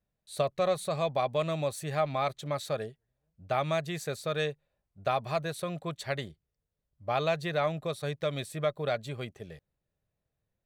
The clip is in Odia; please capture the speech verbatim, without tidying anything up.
ସତରଶହ ବାବନ ମସିହା ମାର୍ଚ୍ଚ ମାସରେ ଦାମାଜୀ ଶେଷରେ ଦାଭାଦେସଙ୍କୁ ଛାଡ଼ି ବାଲାଜୀ ରାଓଙ୍କ ସହିତ ମିଶିବାକୁ ରାଜି ହୋଇଥିଲେ ।